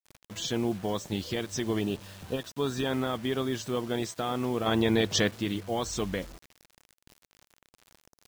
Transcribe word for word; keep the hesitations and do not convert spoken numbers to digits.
u Bosni i Hercegovini. Eksplozija na biralištu u Afganistanu, ranjene četiri osobe.